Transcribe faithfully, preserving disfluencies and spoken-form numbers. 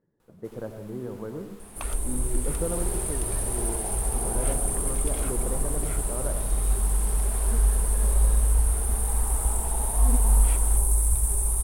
de creación de videojuegos. Y es solamente que eh, en Colombia le prenda la computadora.